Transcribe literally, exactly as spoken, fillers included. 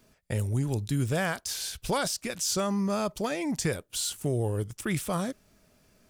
And we will do that, plus get some uh, playing tips for the three five